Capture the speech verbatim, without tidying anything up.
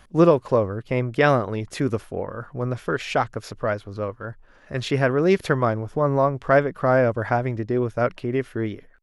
Little Clover came gallantly to the fore when the first shock of surprise was over, and she had relieved her mind with one long private cry over having to do without Katy for a year.